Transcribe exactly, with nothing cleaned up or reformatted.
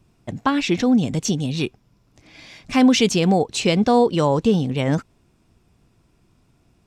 八十周年的纪念日。开幕式节目全都由电影人